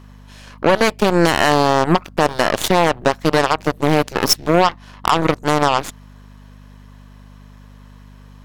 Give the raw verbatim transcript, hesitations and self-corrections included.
ولكن مقتل شاب خلال عطلة نهاية الأسبوع عمره اثنين وعشرين